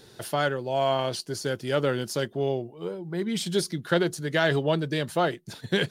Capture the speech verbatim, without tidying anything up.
fight or lost, this, that, the other. And it's like, well, maybe you should just give credit to the guy who won the damn fight.